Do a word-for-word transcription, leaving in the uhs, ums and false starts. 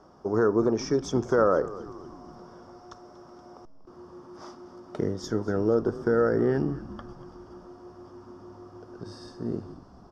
Over here, we're going to shoot some ferrite. Okay, so we're going to load the ferrite in. Let's see.